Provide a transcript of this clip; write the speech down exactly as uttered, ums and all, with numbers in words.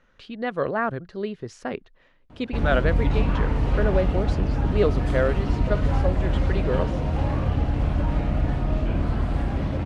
he never allowed him to leave his sight, keeping him out of every danger, runaway horses, the wheels of carriages, drunken soldiers, pretty girls.